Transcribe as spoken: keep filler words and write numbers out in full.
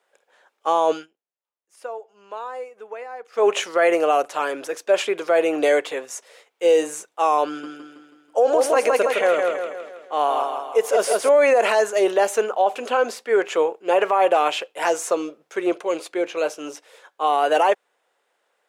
Um, so my the way I approach writing a lot of times, especially the writing narratives, is um almost, almost like, like it's a parable. Uh, it's, it's a story that has a lesson, oftentimes spiritual. Knight of Iaddash has some pretty important spiritual lessons uh, that I